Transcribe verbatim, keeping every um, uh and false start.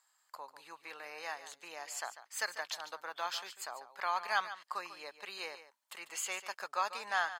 kog jubileja S B S-a. Srdačna dobrodošlica u program koji je prije tridesetak godina